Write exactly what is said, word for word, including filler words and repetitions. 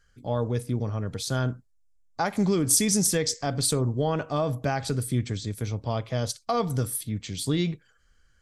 are with you one hundred percent. That concludes season six, episode one of Back to the Futures, the official podcast of the Futures League.